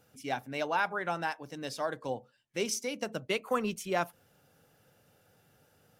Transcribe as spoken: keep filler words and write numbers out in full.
E T F. And they elaborate on that within this article. They state that the Bitcoin E T F